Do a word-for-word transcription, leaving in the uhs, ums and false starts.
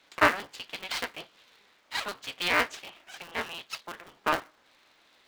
কারণ চিকেনের সাথে সবজি দেওয়া আছে, সিমলা মির্চ বলুন বা